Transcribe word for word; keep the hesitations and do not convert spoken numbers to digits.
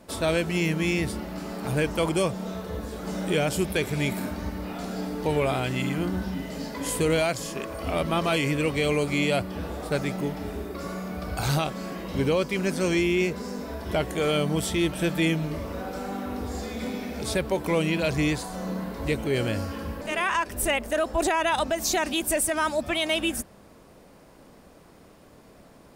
Stavebních míst, ale to, kdo já jsem technik povoláním, strojař, ale mám i hydrogeologii a statiku. A kdo o tím něco ví, tak musí předtím se poklonit a říct děkujeme. Která akce, kterou pořádá obec Šardice, se vám úplně nejvíc